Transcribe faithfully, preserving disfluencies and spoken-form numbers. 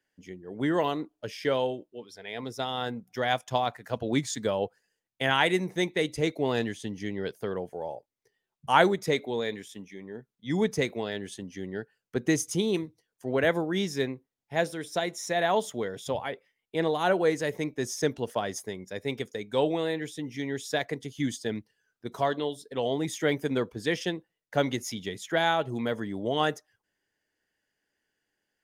Junior We were on a show, what was an Amazon Draft Talk a couple weeks ago, and I didn't think they'd take Will Anderson Junior at third overall. I would take Will Anderson Junior You would take Will Anderson Junior But this team, for whatever reason, has their sights set elsewhere. So I, in a lot of ways, I think this simplifies things. I think if they go Will Anderson Junior second to Houston, the Cardinals, it'll only strengthen their position. Come get C J Stroud, whomever you want.